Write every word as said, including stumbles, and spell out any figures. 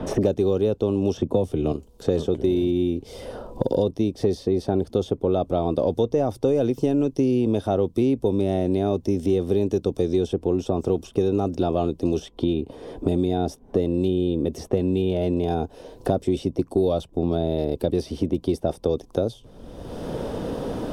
στην κατηγορία των μουσικόφιλων. Ξέρεις okay. ότι, ότι ξέρεις, είσαι ανοιχτός σε πολλά πράγματα. Οπότε αυτό η αλήθεια είναι ότι με χαροποιεί υπό μια έννοια ότι διευρύνεται το πεδίο σε πολλούς ανθρώπους και δεν αντιλαμβάνονται τη μουσική με, μια στενή, με τη στενή έννοια κάποιου ηχητικού, ας πούμε, κάποιας ηχητικής ταυτότητας.